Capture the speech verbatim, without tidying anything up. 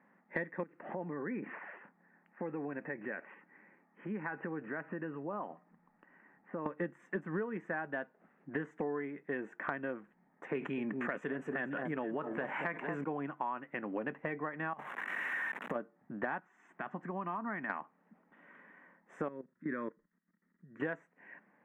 head coach Paul Maurice for the Winnipeg Jets. He had to address it as well. So it's it's really sad that this story is kind of taking precedence, and you know what the heck is going on in Winnipeg right now. But that's that's what's going on right now. So you know, just